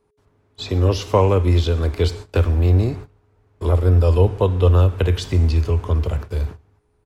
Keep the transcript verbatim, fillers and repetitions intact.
Si no es fa l'avís en aquest termini, l'arrendador pot donar per extingit el contracte.